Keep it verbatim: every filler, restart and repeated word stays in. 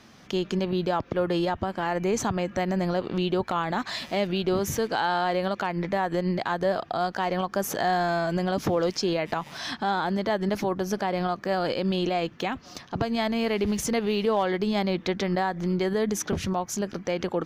കേക്കിൻ്റെ video upload ചെയ്യുക. അപ്പോൾ അതേ സമയത്ത് തന്നെ നിങ്ങൾ വീഡിയോ കാണുക. വീഡിയോസ് കാര്യങ്ങളൊക്കെ കണ്ടിട്ട് അതിൻ്റെ അത് കാര്യങ്ങളൊക്കെ നിങ്ങൾ ഫോളോ ചെയ്യുക കേട്ടോ. എന്നിട്ട് അതിൻ്റെ ഫോട്ടോസ് കാര്യങ്ങളൊക്കെ മെയിൽ അയയ്ക്കാം. അപ്പോൾ ഞാൻ ഈ റെഡി മിക്സിൻ്റെ വീഡിയോ ഓൾറെഡി ഞാൻ ഇട്ടിട്ടുണ്ട്. അതിൻ്റേത് ഡിസ്ക്രിപ്ഷൻ ബോക്സിൽ കൃത്യമായിട്ട് കൊടുക്കും.